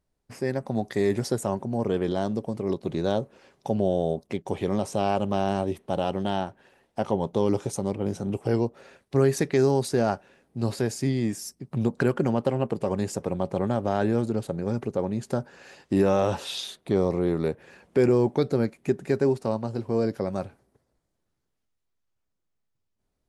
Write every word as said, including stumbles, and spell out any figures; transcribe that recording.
escena como que ellos se estaban como rebelando contra la autoridad, como que cogieron las armas, dispararon a, a como todos los que están organizando el juego, pero ahí se quedó, o sea, no sé si, s- no, creo que no mataron al protagonista, pero mataron a varios de los amigos del protagonista y ¡ah! ¡Qué horrible! Pero cuéntame, ¿qué, qué te gustaba más del juego del calamar?